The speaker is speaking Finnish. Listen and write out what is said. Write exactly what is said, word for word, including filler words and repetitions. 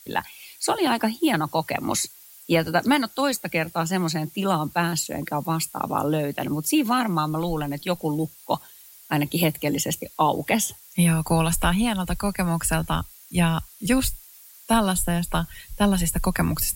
Se oli aika hieno kokemus. Ja tota, mä en ole toista kertaa semmoiseen tilaan päässyt, enkä ole vastaavaa löytänyt, mutta siinä varmaan mä luulen, että joku lukko ainakin hetkellisesti aukesi. Joo, kuulostaa hienolta kokemukselta ja just tällaisista, tällaisista kokemuksista